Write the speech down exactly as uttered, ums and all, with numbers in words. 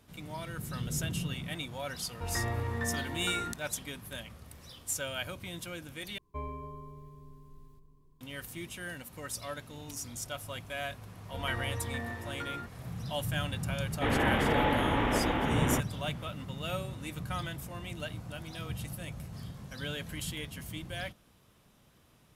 Water from essentially any water source. So to me, that's a good thing. So I hope you enjoyed the video. In the near future, and of course articles and stuff like that, all my ranting and complaining, all found at Tyler Talks Trash dot com. So please hit the like button below, leave a comment for me, let, let me know what you think. I really appreciate your feedback.